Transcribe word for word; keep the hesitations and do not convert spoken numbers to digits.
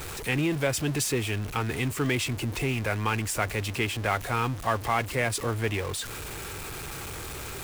Any investment decision on the information contained on mining stock education dot com, our podcasts, or videos.